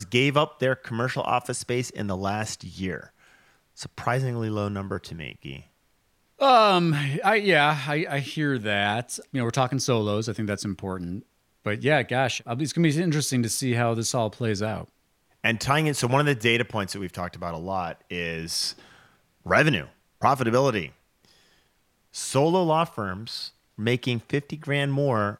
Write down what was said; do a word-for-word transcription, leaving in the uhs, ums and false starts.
gave up their commercial office space in the last year. Surprisingly low number to me, Guy. Um, I, yeah, I, I hear that. You know, we're talking solos. I think that's important. But yeah, gosh, it's going to be interesting to see how this all plays out. And tying in, so one of the data points that we've talked about a lot is revenue, profitability. Solo law firms making fifty grand more